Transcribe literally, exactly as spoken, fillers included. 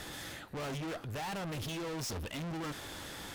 Well, you're that on the heels of England